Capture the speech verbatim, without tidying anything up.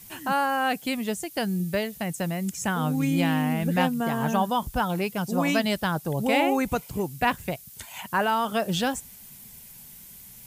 Ah, Kim, je sais que tu as une belle fin de semaine qui s'en oui, vient. Vraiment. Mariage. On va en reparler quand tu oui. vas revenir tantôt, OK? Oui, oui, pas de trouble. Parfait. Alors, juste